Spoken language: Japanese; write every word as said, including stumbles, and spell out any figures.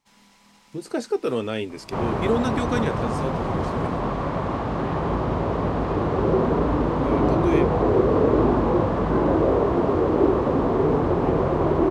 難しかったのはないんですけど、いろんな業界には携わってたんですよね。だから例えば、